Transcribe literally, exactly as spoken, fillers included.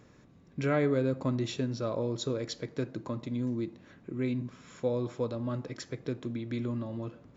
Dry weather conditions are also expected to continue with rainfall for the month expected to be below normal